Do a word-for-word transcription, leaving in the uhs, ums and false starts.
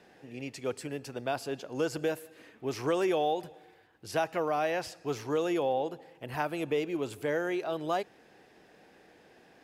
You need to go tune into the message. Elizabeth was really old. Zacharias was really old. And having a baby was very unlikely.